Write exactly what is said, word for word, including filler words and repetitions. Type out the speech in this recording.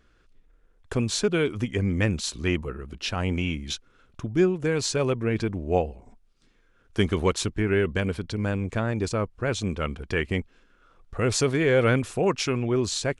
Consider the immense labor of the Chinese to build their celebrated wall. Think of what superior benefit to mankind is our present undertaking. Persevere, and fortune will second